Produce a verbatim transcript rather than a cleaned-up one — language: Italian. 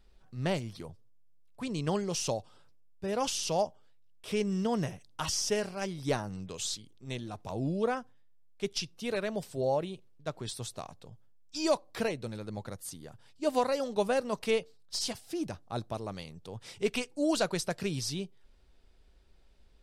meglio. Quindi non lo so, però so che non è asserragliandosi nella paura che ci tireremo fuori da questo stato. Io credo nella democrazia. Io vorrei un governo che si affida al Parlamento e che usa questa crisi